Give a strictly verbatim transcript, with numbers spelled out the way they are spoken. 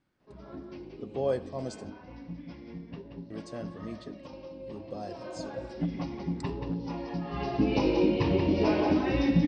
The boy promised him, in return from Egypt, he would buy that sword.